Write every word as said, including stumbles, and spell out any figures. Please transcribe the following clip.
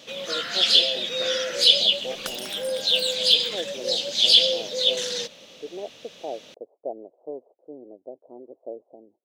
did not suffice to stem the full stream of their conversation.